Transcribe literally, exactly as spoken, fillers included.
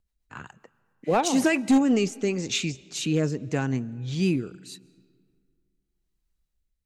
God. Wow. She's like doing these things that she's she hasn't done in years.